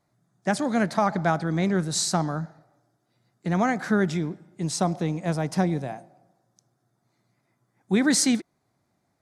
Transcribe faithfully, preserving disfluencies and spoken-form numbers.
That's what we're going to talk about the remainder of the summer. And I want to encourage you in something as I tell you that. We receive